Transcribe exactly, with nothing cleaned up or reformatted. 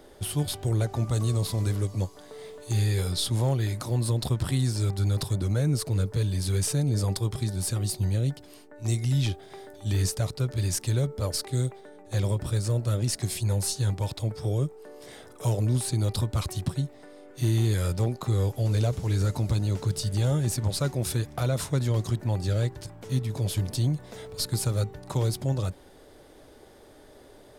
ressources pour l'accompagner dans son développement. Et euh, souvent, les grandes entreprises de notre domaine, ce qu'on appelle les E S N, les entreprises de services numériques, négligent les startups et les scale-up parce qu'elles représentent un risque financier important pour eux. Or, nous, c'est notre parti pris. Et euh, donc, euh, on est là pour les accompagner au quotidien. Et c'est pour ça qu'on fait à la fois du recrutement direct et du consulting, parce que ça va correspondre à